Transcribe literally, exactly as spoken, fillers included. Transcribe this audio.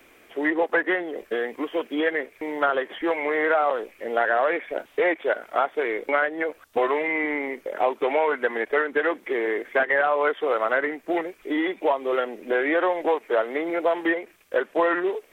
su hijo pequeño, que incluso tiene una lesión muy grave en la cabeza, hecha hace un año por un automóvil del Ministerio del Interior, que se ha quedado eso de manera impune, y cuando le, le dieron golpe al niño también, el pueblo